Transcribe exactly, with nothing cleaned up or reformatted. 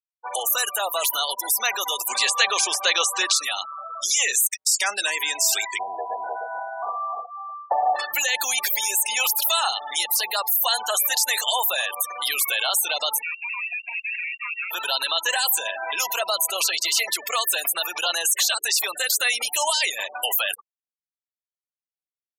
Oferta ważna od ósmego do dwudziestego szóstego stycznia. Jest! Scandinavian Sleeping. Black Week w Jysk już trwa. Nie przegap fantastycznych ofert. Już teraz rabat wybrane materace lub rabat do sześćdziesiąt procent na wybrane skrzaty świąteczne i Mikołaje. Ofert